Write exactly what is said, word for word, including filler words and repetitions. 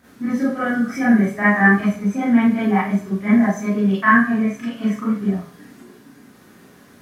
De su producción destacan especialmente la estupenda serie de ángeles que esculpió.